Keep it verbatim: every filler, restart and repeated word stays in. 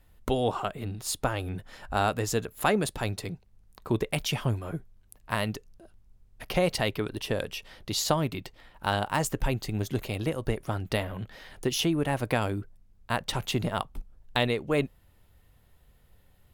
Borja in Spain, uh, there's a famous painting called the Ecce Homo, and a caretaker at the church decided, uh, as the painting was looking a little bit run down, that she would have a go at touching it up, and it went